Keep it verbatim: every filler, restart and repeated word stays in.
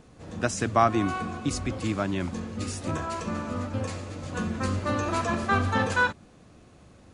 da se bavim ispitivanjem istine.